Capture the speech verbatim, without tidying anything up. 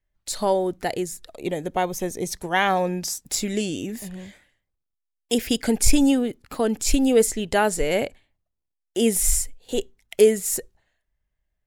told that is, you know, the Bible says is grounds to leave, mm-hmm. if he continue continuously does it, is he is